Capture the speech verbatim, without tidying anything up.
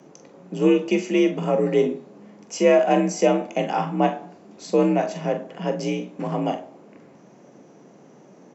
Zulkifli Baharudin, Chia Ann Siang and Ahmad Sonhadji Mohamad.